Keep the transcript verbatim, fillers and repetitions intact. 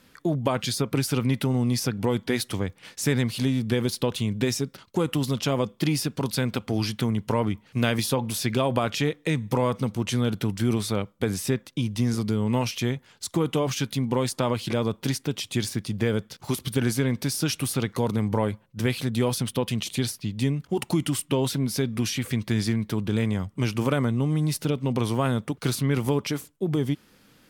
Обаче са при сравнително нисък брой тестове – седем хиляди деветстотин и десет, което означава трийсет процента положителни проби. Най-висок до сега обаче е броят на починалите от вируса – петдесет и един за денонощие, с което общият им брой става хиляда триста четирийсет и девет. Хоспитализираните също са рекорден брой – две хиляди осемстотин четирийсет и един, от които сто и осемдесет души в интензивните отделения. Междувременно министърът на образованието Красимир Вълчев обяви,